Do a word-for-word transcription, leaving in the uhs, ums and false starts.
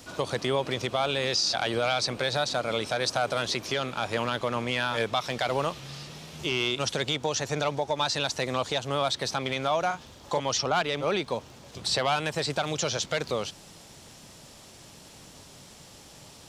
Su objetivo principal es ayudar a las empresas a realizar esta transición hacia una economía baja en carbono, y nuestro equipo se centra un poco más en las tecnologías nuevas que están viniendo ahora, como solar y eólico. Se van a necesitar muchos expertos.